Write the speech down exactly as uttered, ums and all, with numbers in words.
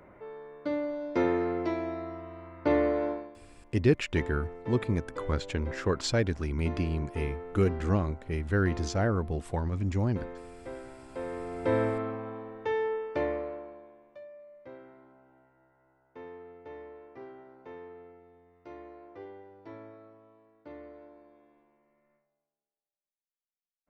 A ditch digger, looking at the question short-sightedly, may deem a good drunk a very desirable form of enjoyment.